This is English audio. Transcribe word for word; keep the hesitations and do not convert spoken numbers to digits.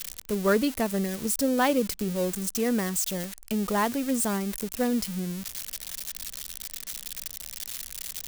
The worthy governor was delighted to behold his dear master, and gladly resigned the throne to him.